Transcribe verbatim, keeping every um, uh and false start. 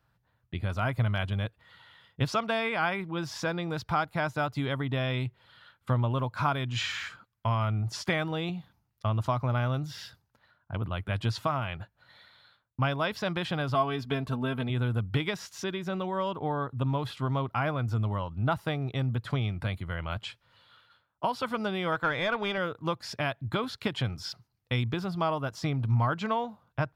because I can imagine it. If someday I was sending this podcast out to you every day from a little cottage on Stanley on the Falkland Islands, I would like that just fine. My life's ambition has always been to live in either the biggest cities in the world or the most remote islands in the world. Nothing in between, thank you very much. Also from the New Yorker, Anna Wiener looks at ghost kitchens, a business model that seemed marginal at